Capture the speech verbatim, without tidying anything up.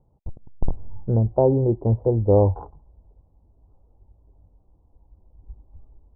Mais pas une étincelle d'or.